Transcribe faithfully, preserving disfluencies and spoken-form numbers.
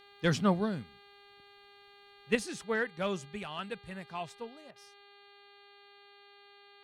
There's no room. This is where it goes beyond a Pentecostal list.